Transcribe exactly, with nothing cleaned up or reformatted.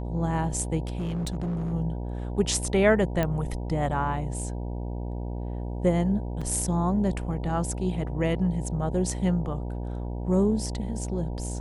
Alas, they came to the moon, which stared at them with dead eyes. Then a song that Twardowski had read in his mother's hymn book rose to his lips.